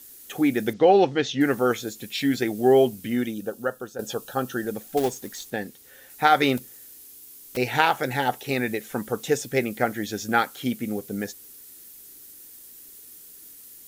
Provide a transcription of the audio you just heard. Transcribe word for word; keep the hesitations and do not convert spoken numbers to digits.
tweeted, "The goal of Miss Universe is to choose a world beauty that represents her country to the fullest extent. Having a half and half candidate from participating countries is not keeping with the Miss